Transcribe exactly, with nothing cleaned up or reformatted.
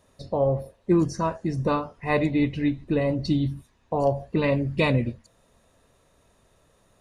of Ilsa is the hereditary clan chief of Clan Kennedy.